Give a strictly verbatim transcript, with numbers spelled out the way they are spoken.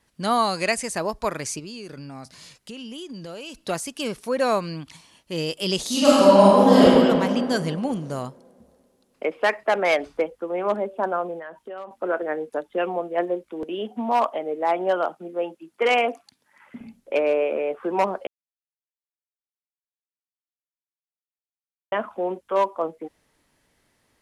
No, gracias a vos por recibirnos. Qué lindo esto. Así que fueron eh, elegidos como uno de los pueblos más lindos del mundo. Exactamente. Tuvimos esa nominación por la Organización Mundial del Turismo en el año dos mil veintitrés. Eh, fuimos junto con